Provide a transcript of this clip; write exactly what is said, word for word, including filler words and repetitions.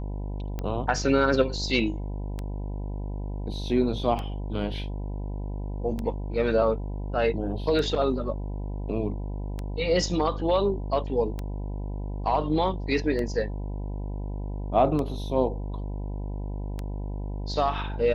اه. حاسس ان انا عايز اقول الصيني. الصيني صح. ماشي. اوبا جامد قوي. طيب خد ماشي. السؤال ده بقى. قول. ايه اسم اطول اطول عظمه في جسم الانسان؟ عظمة الساق. صح.